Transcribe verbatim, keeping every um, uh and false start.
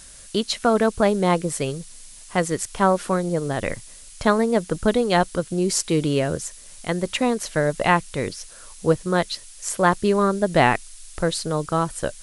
Each Photoplay magazine has its California letter, telling of the putting up of new studios and the transfer of actors, with much slap-you-on-the-back personal gossip.